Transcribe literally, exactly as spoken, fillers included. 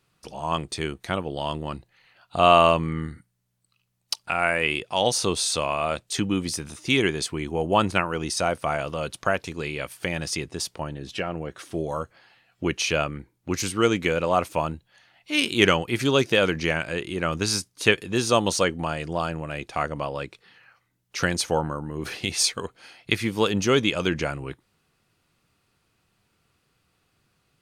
long too, kind of a long one. Um, I also saw two movies at the theater this week. Well, one's not really sci-fi, although it's practically a fantasy at this point, is John Wick four, which um, which was really good, a lot of fun. You know, if you like the other, you know, this is t- this is almost like my line when I talk about like Transformer movies, or if you've enjoyed the other John Wick